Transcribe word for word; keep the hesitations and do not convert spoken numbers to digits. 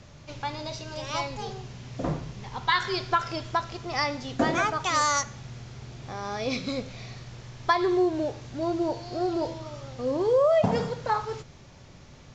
Paano na si Mami Angie? Ah, pakit, pakit, pakit ni Angie. Paano pakit? Ay. Paano mumu? Mumu, mumu. Uy, nakutakot.